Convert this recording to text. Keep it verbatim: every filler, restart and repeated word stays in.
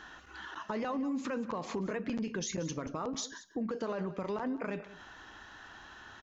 Allà on un francòfon rep indicacions verbals, un catalanoparlant rep